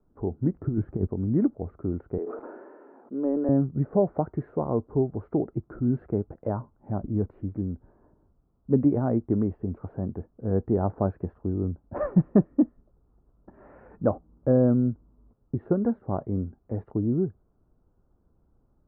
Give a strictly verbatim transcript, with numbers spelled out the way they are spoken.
på mit køleskab og min lillebrors køleskab. Men øh, vi får faktisk svaret på, hvor stort et køleskab er her i artiklen. Men det er ikke det mest interessante. Øh, det er faktisk asteroiden. Nå, øh, i søndags var en asteroide